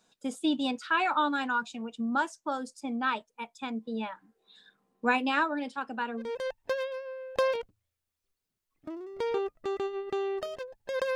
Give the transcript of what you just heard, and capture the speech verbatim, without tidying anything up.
to see the entire online auction, which must close tonight at ten p m Right now, we're going to talk about a